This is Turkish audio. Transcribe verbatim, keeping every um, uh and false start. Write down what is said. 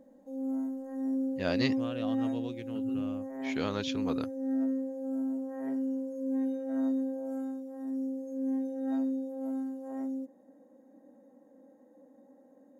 Yani Var ya, ana baba günü olur ha. şu an açılmadı.